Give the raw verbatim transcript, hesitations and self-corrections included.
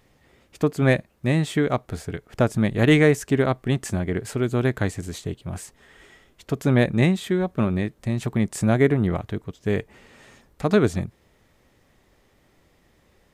ひとつめ、年収アップする。ふたつめ、やりがいスキルアップにつなげる。それぞれ解説していきます。ひとつめ、年収アップの、ね、転職につなげるにはということで、例えばですね、